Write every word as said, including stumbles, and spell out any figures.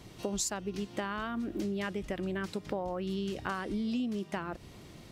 responsabilità mi ha determinato poi a limitare